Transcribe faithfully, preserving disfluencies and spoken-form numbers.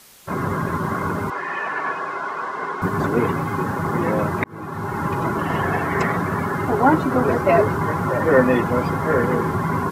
Yeah. Well, why don't you go get that? Here it is. Here it is.